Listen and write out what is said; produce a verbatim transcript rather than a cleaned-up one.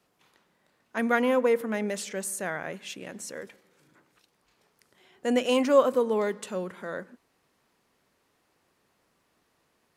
I'm running away from my mistress Sarai, she answered. Then the angel of the Lord told her,